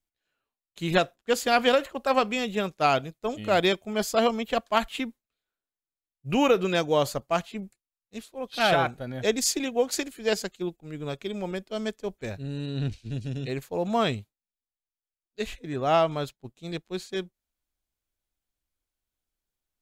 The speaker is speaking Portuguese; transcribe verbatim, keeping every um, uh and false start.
Que já, porque assim, a verdade é que eu tava bem adiantado. Então, Sim. cara, ia começar realmente a parte dura do negócio, a parte... Ele falou, cara, chata, né? Ele se ligou que se ele fizesse aquilo comigo naquele momento, eu ia meter o pé. Hum. Ele falou, mãe, deixa ele lá mais um pouquinho, depois você...